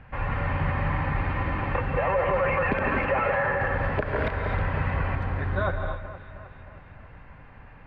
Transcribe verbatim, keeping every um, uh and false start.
That was pretty nasty down there. It does.